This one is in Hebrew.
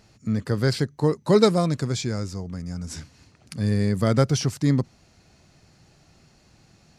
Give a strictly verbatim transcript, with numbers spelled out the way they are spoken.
נקווה שכל, כל דבר נקווה שיעזור בעניין הזה. ועדת השופטים